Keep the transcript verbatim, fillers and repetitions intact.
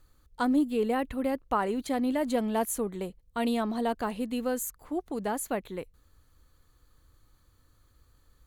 आम्ही गेल्या आठवड्यात पाळीव चानीला जंगलात सोडले आणि आम्हाला काही दिवस खूप उदास वाटले.